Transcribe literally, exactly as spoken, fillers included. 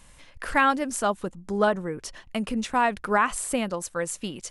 crowned himself with bloodroot, and contrived grass sandals for his feet,